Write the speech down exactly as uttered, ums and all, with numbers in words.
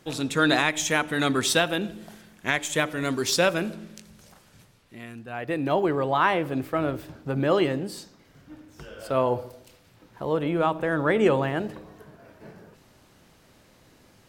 And turn to Acts chapter number seven. Acts chapter number seven. And I didn't know we were live in front of the millions. So, hello to you out there in Radio Land.